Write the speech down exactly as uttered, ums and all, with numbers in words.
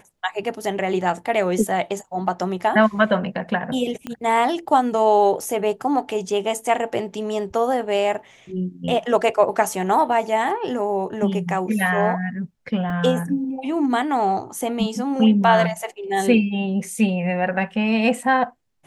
personaje que pues en realidad creó esa, esa bomba atómica. La bomba atómica, claro. Y el final, cuando se ve como que llega este arrepentimiento de ver Sí, eh, lo que co- ocasionó, vaya, lo, lo que sí, causó, claro, es claro. muy humano. Se me hizo muy Muy padre mal. ese final. Sí, sí, de verdad que esa.